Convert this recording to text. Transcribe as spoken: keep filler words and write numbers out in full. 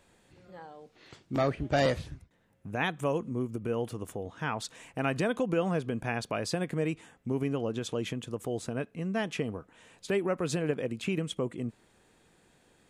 No. Motion passed. That vote moved the bill to the full House. An identical bill has been passed by a Senate committee, moving the legislation to the full Senate in that chamber. State Representative Eddie Cheatham spoke in